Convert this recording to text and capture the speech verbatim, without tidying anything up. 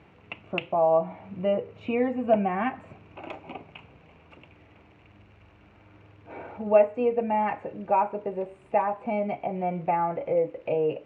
for fall. The Cheers is a matte. Westie is a matte. Gossip is a satin. And then Bound is a